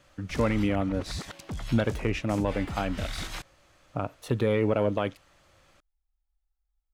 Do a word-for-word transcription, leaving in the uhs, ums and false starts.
for joining me on this meditation on loving kindness. Uh, today, what I would like